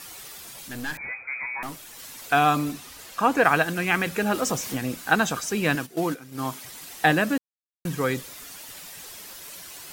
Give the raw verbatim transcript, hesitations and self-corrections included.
من ناحية قادر على انه يعمل كل هالقصص. يعني انا شخصيا بقول انه قلبت اندرويد